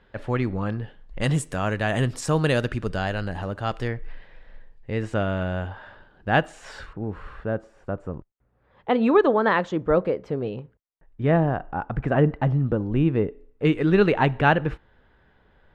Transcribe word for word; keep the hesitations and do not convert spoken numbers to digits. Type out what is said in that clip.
At forty-one, and his daughter died, and so many other people died on that helicopter. Is uh, that's oof, that's that's a. And you were the one that actually broke it to me. Yeah, uh, because I didn't I didn't believe it. It, it literally I got it before.